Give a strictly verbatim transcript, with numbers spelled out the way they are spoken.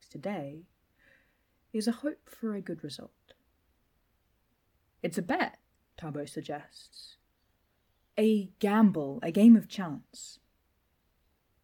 today is a hope for a good result. It's a bet, Tabo suggests. A gamble, a game of chance.